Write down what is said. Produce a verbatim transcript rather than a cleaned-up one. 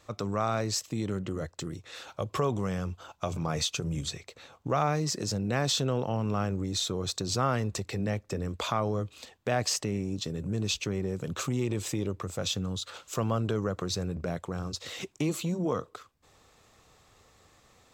The Rise Theater Directory, a program of Maestra Music. Rise is a national online resource designed to connect and empower backstage and administrative and creative theater professionals from underrepresented backgrounds. If you work